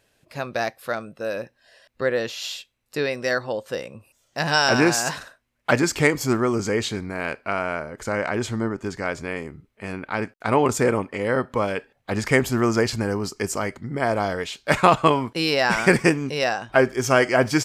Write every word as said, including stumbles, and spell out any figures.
come back from the British doing their whole thing. Uh, I just I just came to the realization that, because uh, I, I just remembered this guy's name, and I, I don't want to say it on air, but I just came to the realization that it was it's like mad Irish. um, yeah, and yeah. I, it's like I just